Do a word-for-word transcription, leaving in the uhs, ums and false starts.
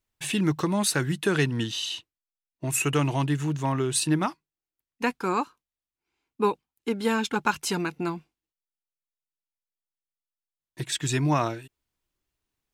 Le film commence à huit heures trente. On se donne rendez-vous devant le cinéma ? D'accord. Bon, eh bien, je dois partir maintenant. Excusez-moi,